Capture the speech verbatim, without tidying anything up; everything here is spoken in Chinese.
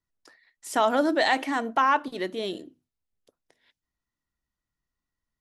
小时候特别爱看芭比的电影。